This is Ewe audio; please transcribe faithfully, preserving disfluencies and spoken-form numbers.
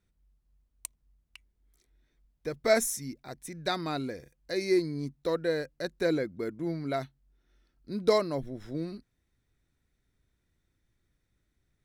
Teƒe si ati dama le eye nyi tɔ ɖe ete le gbe ɖum la, ŋdɔ nɔ ŋuŋum.